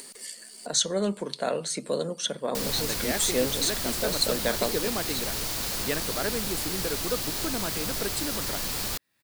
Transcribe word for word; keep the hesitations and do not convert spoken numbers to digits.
A sobre del portal s'hi poden observar unes inscripcions escrites al llarg del temps. எனக்கு வர வேண்டிய சிலிண்டரை கூட புக் பண்ண மாட்டேன்னு பிரச்சனை பண்றாங்க.